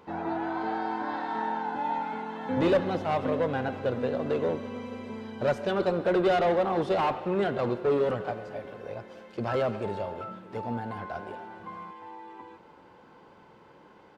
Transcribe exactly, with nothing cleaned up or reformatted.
दिल अपना साफ रखो, मेहनत करते जाओ। देखो रास्ते में कंकड़ भी आ रहा होगा ना, उसे आप नहीं हटाओगे, कोई और हटा के साइड रख देगा कि भाई आप गिर जाओगे, देखो मैंने हटा दिया।